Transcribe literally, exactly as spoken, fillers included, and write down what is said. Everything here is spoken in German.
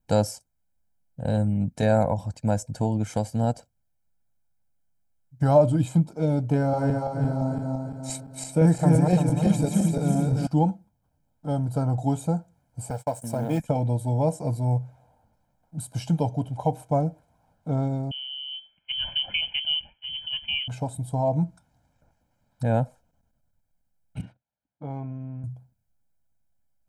dass ähm, der auch die meisten Tore geschossen hat. Ja, also ich finde, äh, der Serkan Ziyech ist natürlich der Typ, äh, Sturm äh, mit seiner Größe. Ist ja fast zwei Ja. Meter oder sowas. Also ist bestimmt auch gut im Kopfball äh, geschossen zu haben. Ja. Ähm,